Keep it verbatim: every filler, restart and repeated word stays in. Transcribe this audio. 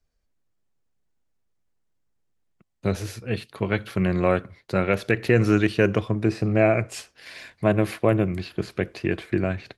Das ist echt korrekt von den Leuten. Da respektieren sie dich ja doch ein bisschen mehr, als meine Freundin mich respektiert, vielleicht.